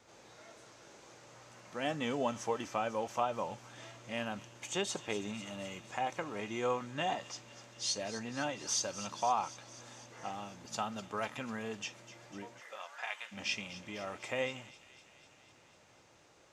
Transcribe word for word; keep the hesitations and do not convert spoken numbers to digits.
Brand new, one forty-five oh fifty, and I'm participating in a Packet Radio Net Saturday night at seven o'clock. Uh, it's on the Breckenridge uh, Packet Machine, B R K